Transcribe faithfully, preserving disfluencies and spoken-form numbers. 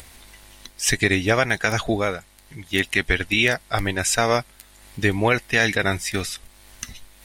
Se querellaban a cada jugada, y el que perdía amenazaba de muerte al ganancioso.